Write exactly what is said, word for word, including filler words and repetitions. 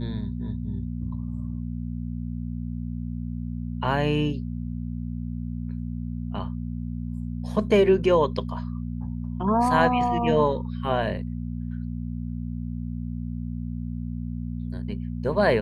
うんうんうん。あい、あ、ホテル業とか、あサービス業、あ、はい。なんで、ドバイ